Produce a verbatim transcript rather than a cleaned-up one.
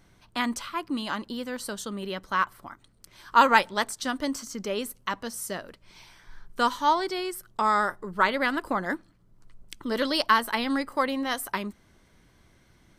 and tag me on either social media platform. All right, let's jump into today's episode. The holidays are right around the corner. Literally, as I am recording this, I'm